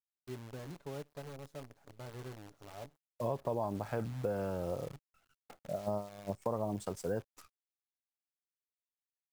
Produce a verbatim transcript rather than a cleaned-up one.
بيبقى ليك هوايات تانية مثلا بتحبها غير الألعاب؟ اه طبعا بحب آه، آه، اتفرج على مسلسلات.